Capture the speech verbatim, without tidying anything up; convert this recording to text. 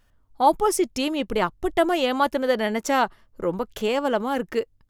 Opposite team இப்படி அப்பட்டமா ஏமாத்துனத நினைச்சா ரொம்ப கேவலமா இருக்கு.